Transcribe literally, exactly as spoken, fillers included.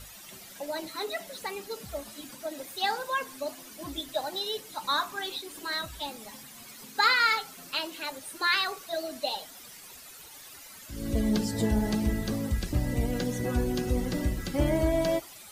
one hundred percent of the proceeds from the sale of our book will be donated to Operation Smile Canada. Bye, and have a smile-filled day. There's joy, there's wonder.